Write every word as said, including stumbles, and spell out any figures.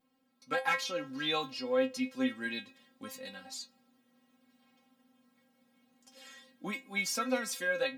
but actually real joy deeply rooted within us. We we sometimes fear that